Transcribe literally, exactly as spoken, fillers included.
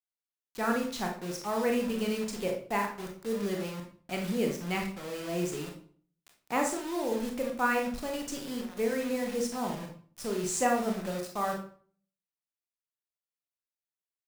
Johnny Chuck was already beginning to get fat with good living, and he is naturally lazy. As a rule, he can find plenty to eat very near his home, so he seldom goes far